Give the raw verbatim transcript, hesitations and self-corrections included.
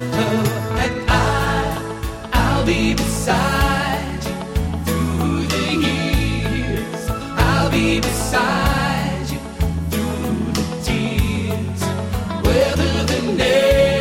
and I, I'll be beside you through the years. I'll be beside you through the tears. Weather the name.